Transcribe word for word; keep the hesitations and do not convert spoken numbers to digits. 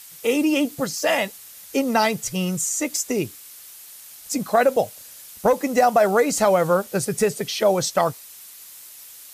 eighty-eight percent in nineteen sixty. It's incredible. Broken down by race, however, the statistics show a stark